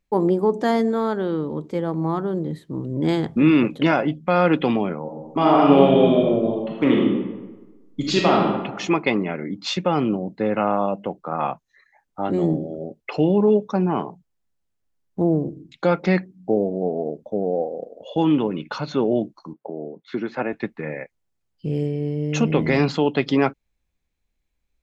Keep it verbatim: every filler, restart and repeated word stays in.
構見応えのあるお寺もあるんですもんね。うん。いや、いっぱいあると思うよ。まあ、あの特に一番、徳島県にある一番のお寺とか、あのうん。灯籠かなおう。が結構、こう、本堂に数多く、こう、吊るされてて、へちょっと幻え。想的な